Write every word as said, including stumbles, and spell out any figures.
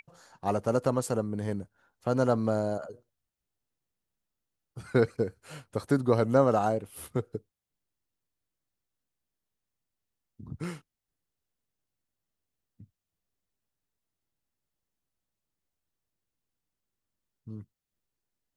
على ثلاثة مثلا من هنا. فانا لما تخطيط جهنم انا عارف.